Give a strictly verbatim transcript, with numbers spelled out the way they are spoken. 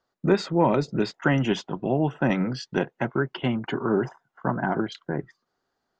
This was the strangest of all things that ever came to Earth from outer space.